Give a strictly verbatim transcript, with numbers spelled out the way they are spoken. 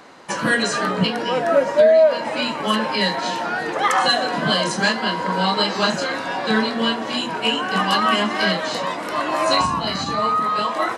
Curtis from Pinckney, thirty-one feet, one inch. Seventh place, Redmond from Walled Lake Western, thirty-one feet, eight and one half inch. Sixth place, Show from Milford.